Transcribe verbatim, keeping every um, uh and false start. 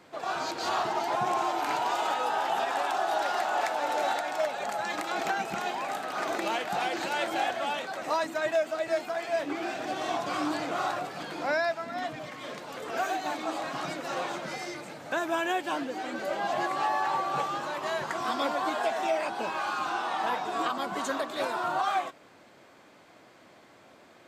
আমার পিছনটা ক্লিয়ার রাখো, আমার পিছনটা ক্লিয়ার রাখো।